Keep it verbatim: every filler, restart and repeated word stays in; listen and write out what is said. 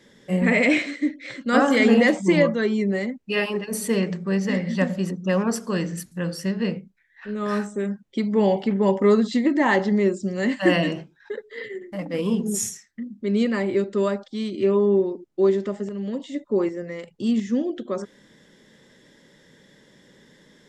Ah, É. é? Nossa, e Nossa, ainda é gente cedo boa. aí, né? E ainda é cedo, pois é, já fiz até umas coisas para você ver. Nossa, que bom, que bom. Produtividade mesmo, né? É, é bem isso. Menina, eu tô aqui, eu hoje eu tô fazendo um monte de coisa, né? E junto com as